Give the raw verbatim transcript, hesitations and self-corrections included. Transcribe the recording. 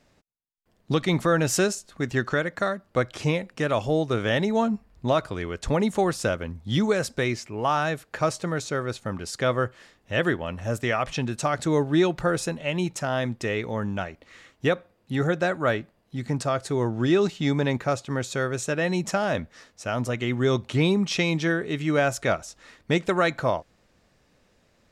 Looking for an assist with your credit card, but can't get a hold of anyone? Luckily, with twenty-four seven U S-based live customer service from Discover, everyone has the option to talk to a real person anytime, day or night. Yep, you heard that right. You can talk to a real human in customer service at any time. Sounds like a real game changer if you ask us. Make the right call.